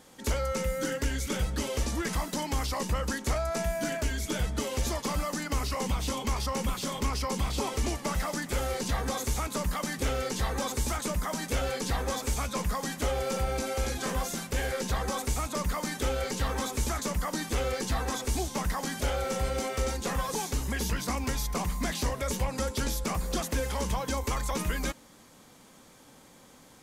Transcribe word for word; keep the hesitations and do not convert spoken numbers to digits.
The beast let go. We come to mash up everything. The beast let go. So come let we mash up, mash up, mash up, mash up, mash up, mash up. Move back how we dangerous. Hands up how we dangerous. Smash up how we dangerous. Hands up how we dangerous. Dangerous. Hands up how we dangerous. Smash up how we dangerous. Move back how we dangerous. Missus and Mister, make sure this one register. Just take out all your flags and spin it.